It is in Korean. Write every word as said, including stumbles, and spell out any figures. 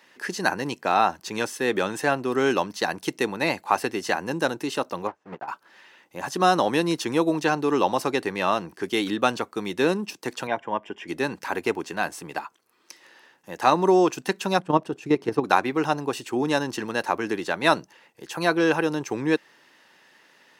크진 않으니까 증여세 면세 한도를 넘지 않기 때문에 과세되지 않는다는 뜻이었던 것 같습니다. 예, 하지만 엄연히 증여공제 한도를 넘어서게 되면 그게 일반 적금이든 주택청약종합저축이든 다르게 보지는 않습니다. 예, 다음으로 주택청약종합저축에 계속 납입을 하는 것이 좋으냐는 질문에 답을 드리자면 예, 청약을 하려는 종류에